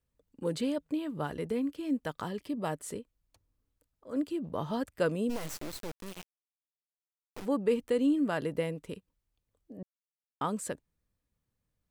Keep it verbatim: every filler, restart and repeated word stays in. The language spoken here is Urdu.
مجھے اپنے والدین کے انتقال کے بعد سے ان کی بہت کمی محسوس ہوتی ہے۔ وہ بہترین والدین تھے، جو مانگ سکتے۔